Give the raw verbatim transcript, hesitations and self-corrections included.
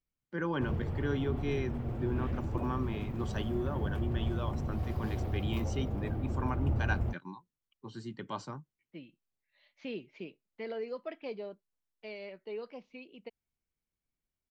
Pero bueno, pues creo yo que de una u otra forma me, nos ayuda, bueno, a mí me ayuda bastante con la experiencia y, tener, y formar mi carácter, ¿no? No sé si te pasa. Sí, sí, sí. Te lo digo porque yo eh, te digo que sí y